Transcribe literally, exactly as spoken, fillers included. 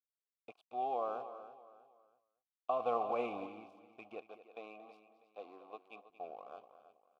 explore other ways to get the things that you're looking for.